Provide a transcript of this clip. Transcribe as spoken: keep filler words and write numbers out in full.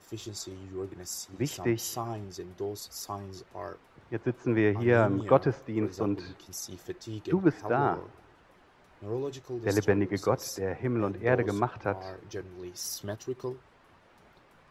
efficiency, you're going to see some signs, and those signs are. Jetzt sitzen wir hier im Gottesdienst und du bist da. Der lebendige Gott, der Himmel und Erde gemacht hat.